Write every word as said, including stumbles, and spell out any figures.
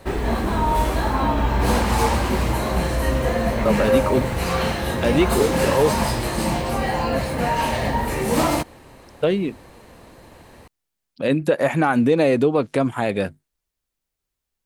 طب اديك قلت اديك قلت اهو. طيب انت احنا عندنا يا دوبك كام حاجة؟